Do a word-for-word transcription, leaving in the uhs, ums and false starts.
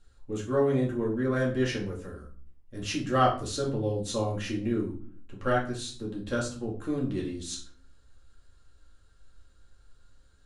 was growing into a real ambition with her, and she dropped the simple old song she knew to practice the detestable coon ditties